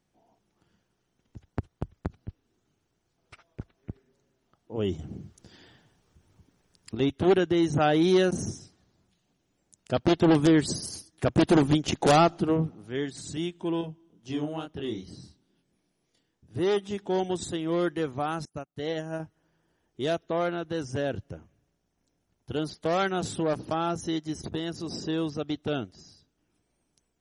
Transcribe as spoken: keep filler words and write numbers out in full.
Oi. Leitura de Isaías, capítulo, vers, capítulo vinte e quatro, versículo de um a três. Vede como o Senhor devasta a terra e a torna deserta. Transtorna a sua face e dispensa os seus habitantes.